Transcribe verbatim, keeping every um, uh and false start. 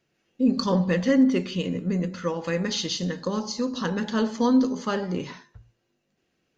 Inkompetenti kien min ipprova jmexxi xi negozju bħal Metal Fond u fallih.